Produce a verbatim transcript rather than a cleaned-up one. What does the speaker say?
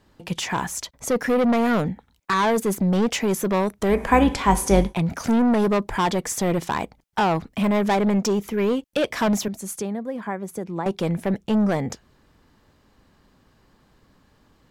I could trust, so I created my own. Ours is made traceable, third-party tested, and clean label project certified. Oh, and our vitamin D three, it comes from sustainably harvested lichen from England.